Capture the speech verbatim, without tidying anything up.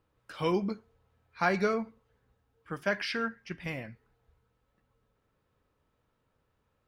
Kobe, Higo Prefecture, Japan.